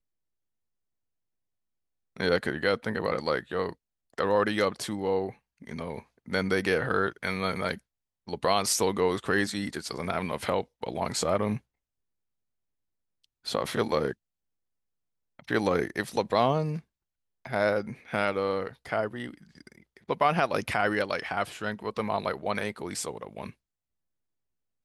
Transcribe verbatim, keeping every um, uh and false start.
Yeah, 'cause you gotta think about it like, yo, they're already up two oh, you know, then they get hurt, and then like LeBron still goes crazy, he just doesn't have enough help alongside him. So I feel like I feel like if LeBron had had a Kyrie, if LeBron had like Kyrie at like half strength with him on like one ankle, he still would have won.